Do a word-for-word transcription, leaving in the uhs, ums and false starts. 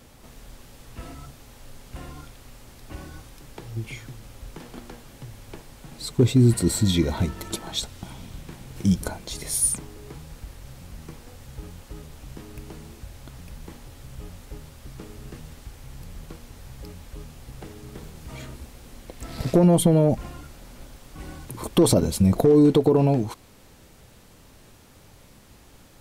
少しずつ筋が入ってきました。いい感じです。ここのその太さですね、こういうところの